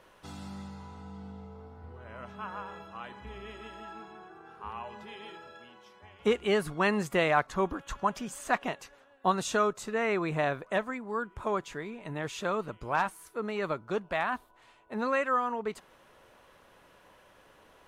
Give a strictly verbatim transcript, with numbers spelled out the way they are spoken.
Where have I been? How did we change? It is Wednesday, October twenty-second. On the show today, we have Every Word Poetry and their show, The Blasphemy of a Good Bath. And then later on, we'll be... T-